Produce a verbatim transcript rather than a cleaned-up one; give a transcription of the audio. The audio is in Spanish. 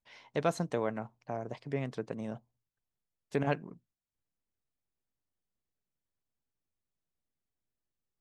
Es bastante bueno, la verdad es que es bien entretenido. ¿Tienes al-